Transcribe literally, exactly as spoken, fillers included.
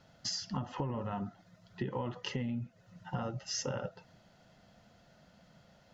and follow them, the old king had said.